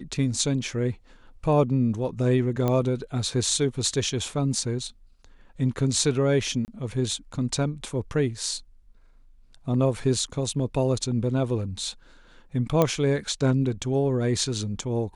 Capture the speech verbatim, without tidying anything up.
eighteenth century pardoned what they regarded as his superstitious fancies in consideration of his contempt for priests and of his cosmopolitan benevolence, impartially extended to all races and to all